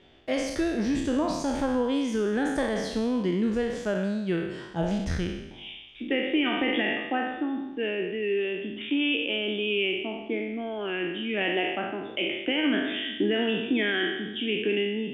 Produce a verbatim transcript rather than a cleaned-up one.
Est-ce que justement ça favorise l'installation des nouvelles familles à Vitré? Tout à fait. En fait, la croissance de Vitré, elle est essentiellement due à de la croissance externe. Nous avons ici un tissu économique